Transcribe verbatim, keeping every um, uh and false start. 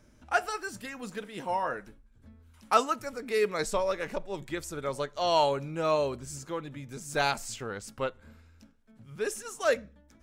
I thought this game was gonna be hard. I looked at the game and I saw like a couple of gifs of it. I was like, oh no, this is going to be disastrous. But this is like